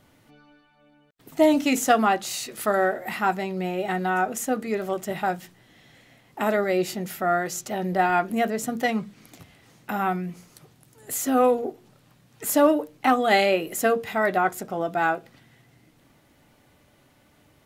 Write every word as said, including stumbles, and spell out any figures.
Thank you so much for having me, and uh, it was so beautiful to have adoration first. And uh, yeah, there's something um, so so L A, so paradoxical about